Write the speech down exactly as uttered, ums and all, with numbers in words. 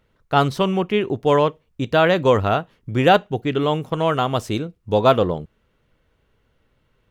কাঞ্চনমতীৰ ওপৰত ইটাৰে গঢ়া বিৰাট পকী দলংখনৰ নাম আছিল বগা দলং